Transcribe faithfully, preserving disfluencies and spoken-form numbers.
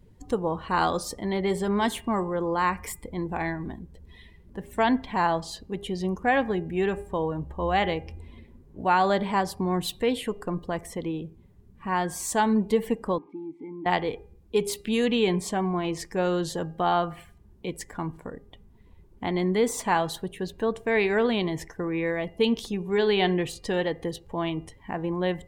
house, and it is a much more relaxed environment. The front house, which is incredibly beautiful and poetic, while it has more spatial complexity, has some difficulties in that it, its beauty in some ways goes above its comfort. And in this house, which was built very early in his career, I think he really understood at this point, having lived